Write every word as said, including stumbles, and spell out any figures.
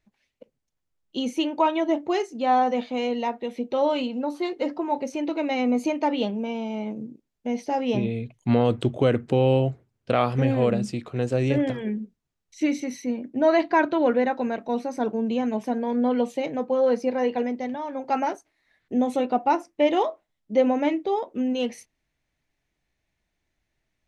Y cinco años después ya dejé lácteos y todo y no sé, es como que siento que me, me sienta bien, me, me está bien. Eh, como tu cuerpo trabaja mejor Mm, así con esa dieta. mm. Sí, sí, sí. No descarto volver a comer cosas algún día, no, o sea, no, no lo sé, no puedo decir radicalmente no, nunca más, no soy capaz, pero de momento ni